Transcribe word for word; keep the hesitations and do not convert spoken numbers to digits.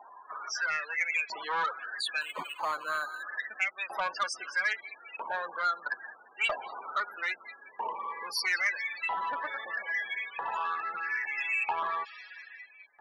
So we're going to go to Europe, spend some time there, have a fantastic day, and um, yeah, hopefully we'll see you later.